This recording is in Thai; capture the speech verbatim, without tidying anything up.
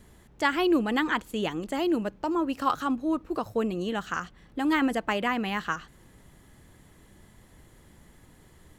จะให้หนูมานั่งอัดเสียงจะให้หนูมาต้องมาวิเคราะห์คำพูดพูดกับคนอย่างนี้เหรอคะแล้วงานมันจะไปได้ไหมอะคะ